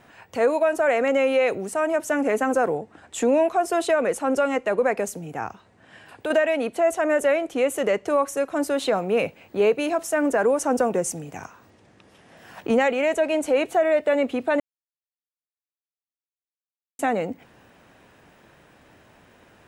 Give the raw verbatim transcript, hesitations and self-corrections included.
대우건설 엠 앤 에이의 우선 협상 대상자로 중흥 컨소시엄을 선정했다고 밝혔습니다. 또 다른 입찰 참여자인 디 에스 네트워크스 컨소시엄이 예비 협상자로 선정됐습니다. 이날 이례적인 재입찰을 했다는 비판을 는